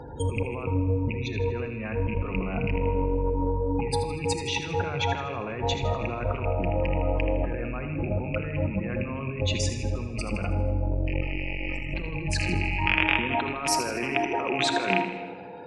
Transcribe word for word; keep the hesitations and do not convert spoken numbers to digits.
Spojovat může vtěle nějaký problém. K dispozici je široká škála léčiv a zákroků, které mají u konkrétní diagnózy či symptomů zabrat. Logicky, jen to má své limity a úskalí.